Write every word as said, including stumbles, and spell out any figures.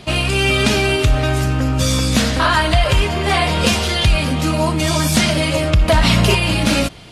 على ايدنا